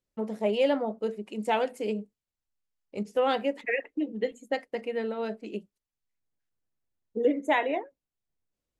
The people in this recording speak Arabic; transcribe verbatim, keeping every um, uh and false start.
متخيله موقفك، انت عملتي ايه؟ انت طبعا اكيد اتحركتي وفضلتي ساكته كده اللي هو في ايه اللي انت عليها.